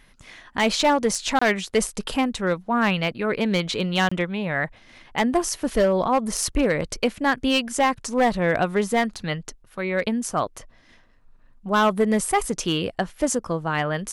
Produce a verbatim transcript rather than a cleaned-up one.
I shall discharge this decanter of wine at your image in yonder mirror, and thus fulfill all the spirit, if not the exact letter, of resentment for your insult, while the necessity of physical violence